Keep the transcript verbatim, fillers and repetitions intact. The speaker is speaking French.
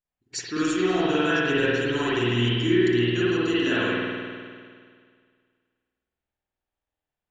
Explosion endommage des bâtiments et des véhicules des deux côtés de la rue.